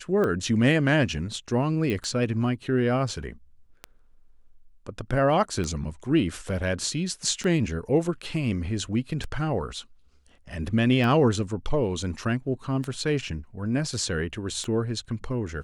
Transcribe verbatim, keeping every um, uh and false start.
words, you may imagine, strongly excited my curiosity. But the paroxysm of grief that had seized the stranger overcame his weakened powers, and many hours of repose and tranquil conversation were necessary to restore his composure.